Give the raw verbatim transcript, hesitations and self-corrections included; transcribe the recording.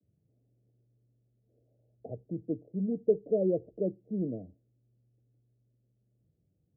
А ты почему такая скотина?